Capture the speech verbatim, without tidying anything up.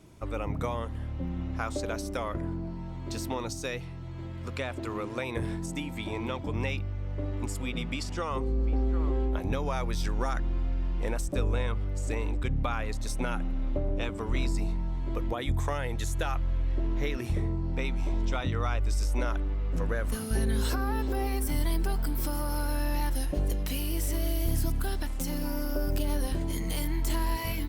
Now that I'm gone, how should I start? Just wanna say, look after Elena, Stevie, and Uncle Nate. And sweetie, be strong. I know I was your rock, and I still am. Saying goodbye is just not ever easy. But why you crying? Just stop. Haley, baby, dry your eye, this is not forever. Though when a heart breaks, it ain't broken forever. The pieces will grow back together, and in time